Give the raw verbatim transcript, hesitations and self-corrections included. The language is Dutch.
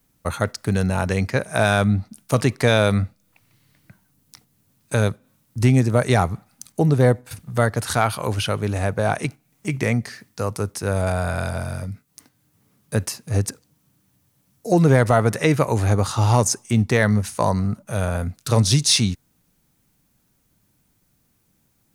hard kunnen nadenken. Um, wat ik... Um, uh, dingen... Waar, ja, onderwerp waar ik het graag over zou willen hebben. Ja, ik, ik denk dat het, uh, het... Het onderwerp waar we het even over hebben gehad... in termen van uh, transitie...